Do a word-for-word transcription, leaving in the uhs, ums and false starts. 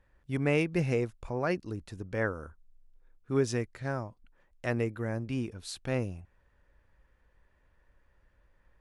You may behave politely to the bearer, who is a count and a grandee of Spain.